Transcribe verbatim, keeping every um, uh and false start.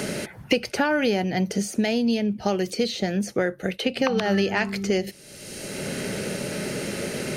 Victorian and Tasmanian politicians were particularly active.